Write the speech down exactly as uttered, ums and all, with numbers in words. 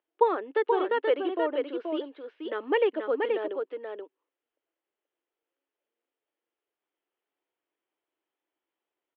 అంత త్వరగా పెరిగిపోవడం చూసి చూసి నమ్మలేకపోతున్నాను.